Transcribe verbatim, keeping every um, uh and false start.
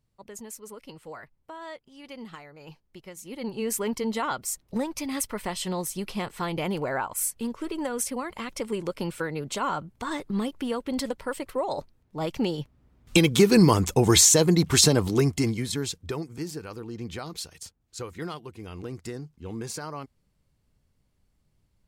business was looking for. But you didn't hire me because you didn't use LinkedIn Jobs. LinkedIn has professionals you can't find anywhere else, including those who aren't actively looking for a new job, but might be open to the perfect role, like me. In a given month, over seventy percent of LinkedIn users don't visit other leading job sites. So if you're not looking on LinkedIn, you'll miss out on...